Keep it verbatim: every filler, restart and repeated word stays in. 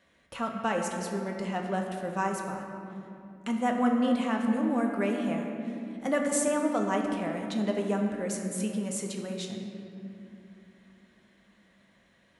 Count Beist was rumored to have left for Weisbad, and that one need have no more gray hair, and of the sale of a light carriage, and of a young person seeking a situation.